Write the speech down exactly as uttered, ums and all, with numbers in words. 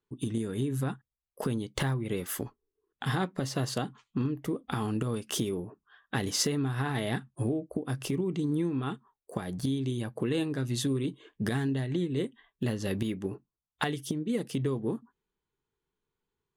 iliyoiva kwenye tawi refu. Hapa sasa mtu aondoe kiu. Alisema haya huku akirudi nyuma kwa ajili ya kulenga vizuri ganda lile la zabibu. Alikimbia kidogo